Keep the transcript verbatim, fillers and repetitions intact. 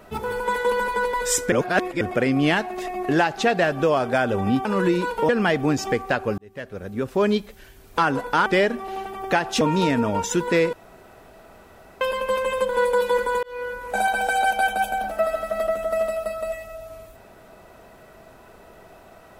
Spectacolul premiat la cea de-a doua gală Unitanului, cel mai bun spectacol de teatru radiofonic al Ater ca o mie nouă sute.